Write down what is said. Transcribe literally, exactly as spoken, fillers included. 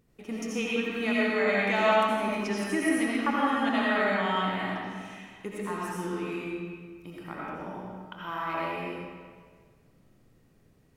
I can take with me everywhere I go, and I can just kiss him and cuddle him whenever I want, and it's absolutely incredible. I